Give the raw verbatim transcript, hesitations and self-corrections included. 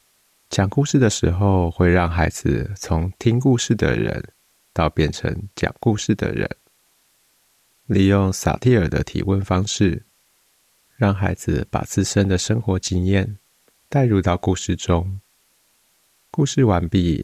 讲故事的时候，会让孩子从听故事的人到变成讲故事的人。利用萨提尔的提问方式，让孩子把自身的生活经验带入到故事中。故事完毕，